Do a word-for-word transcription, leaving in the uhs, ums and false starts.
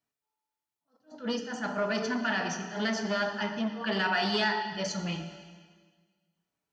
Otros turistas aprovechan para visitar la ciudad al tiempo que la bahía de Somme.